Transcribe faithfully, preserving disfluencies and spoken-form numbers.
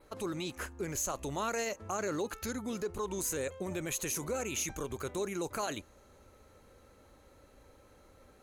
Satul mic, în satul mare, are loc târgul de produse, unde meșteșugarii și producătorii locali